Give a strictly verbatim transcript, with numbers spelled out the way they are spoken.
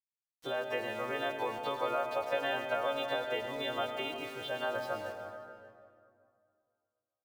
La telenovela contó con las actuaciones antagónicas de Núñez Martín y Susana Alexander.